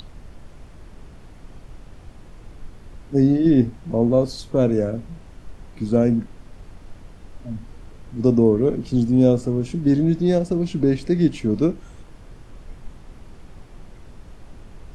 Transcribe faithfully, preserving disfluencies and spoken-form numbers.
İyi iyi. Vallahi süper ya. Güzel. Bu da doğru. İkinci Dünya Savaşı. Birinci Dünya Savaşı beşte geçiyordu.